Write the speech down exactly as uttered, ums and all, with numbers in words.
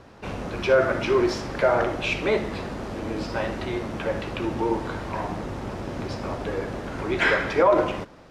The German jurist Carl Schmitt, in his nineteen twenty-two book on, on the political theology,